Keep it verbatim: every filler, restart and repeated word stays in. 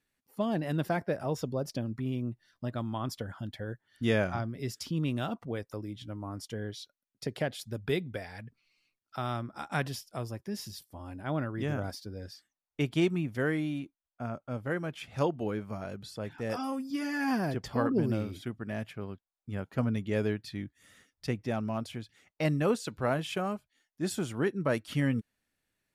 fun. And the fact that Elsa Bloodstone, being like a monster hunter, yeah, um, is teaming up with the Legion of Monsters to catch the big bad. Um, I, I just, I was like, this is fun. I want to read yeah. the rest of this. It gave me very, uh, uh, very much Hellboy vibes, like that. Oh yeah, Department totally. of Supernatural, you know, coming together to take down monsters. And no surprise, Shoff, this was written by Kieran.